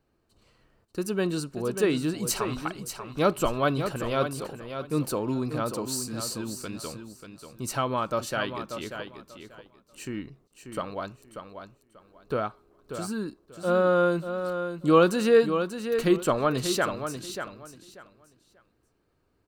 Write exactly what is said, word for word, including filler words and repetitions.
在这边就是不会，这里就是一长排，你要转弯，你可能要走，用走路，你可能要走十十五分钟，你才有办法到下一个街口去转弯，转弯，对啊。就是呃，有了这些，有了这些可以转弯的项目，